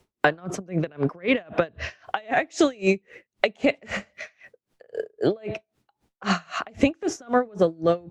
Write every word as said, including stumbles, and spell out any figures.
not something that I'm great at, but I actually, I can't, like, I think the summer was a low